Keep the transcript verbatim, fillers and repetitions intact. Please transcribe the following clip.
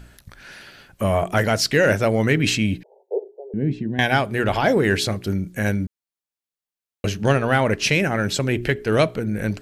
uh, I got scared. I thought, well, maybe she, maybe she ran out near the highway or something and was running around with a chain on her, and somebody picked her up and, and